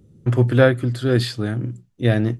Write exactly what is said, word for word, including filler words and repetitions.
Popüler kültürü aşılayan yani